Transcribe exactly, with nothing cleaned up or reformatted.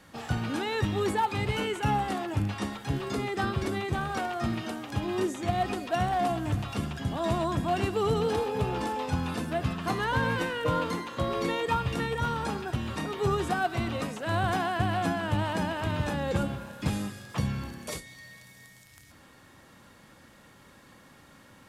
Mais vous avez des ailes, mesdames, mesdames, vous êtes belles, envolez-vous, faites comme elle, mesdames, mesdames, vous avez des ailes.